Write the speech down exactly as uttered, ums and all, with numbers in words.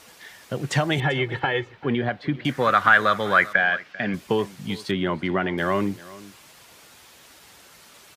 Tell me how you guys, when you have two people at a high level like that, and both used to, you know, be running their own